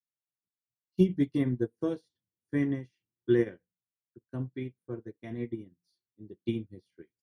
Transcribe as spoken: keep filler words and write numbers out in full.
He became the first Finnish player to compete for the Canadiens in team history.